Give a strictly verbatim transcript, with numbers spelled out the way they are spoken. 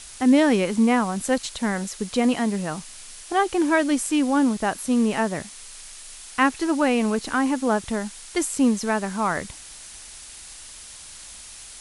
Amelia is now on such terms with Jenny Underhill that I can hardly see one without seeing the other. After the way in which I have loved her, this seems rather hard.